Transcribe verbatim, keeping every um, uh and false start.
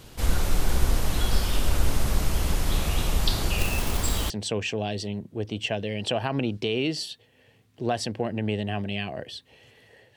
And socializing with each other. And so how many days, less important to me than how many hours.